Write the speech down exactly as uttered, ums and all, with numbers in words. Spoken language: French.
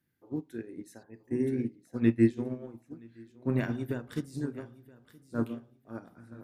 route, euh, il s'arrêtait, il prenait des gens et tout. Qu'on est arrivé après dix-neuf heures là-bas. à- à-